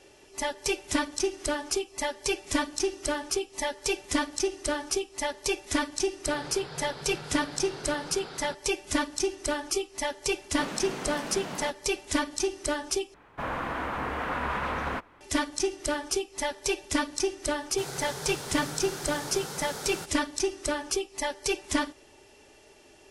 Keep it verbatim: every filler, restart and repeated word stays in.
Tock tick tock tick tock tick tock tick tock tick tock tick tock tick tock tick tock tick tock tick tock tick tock tick tock tick tock tick tock tick tock tick tock tick tock tick tock tick tock tick tock tick tock tick tock tick tock tick tock tick tock tick tock tick tock tick tock tick tock tick tock tick tock tick tock tick tock tick tock tick tock tick tock tick tock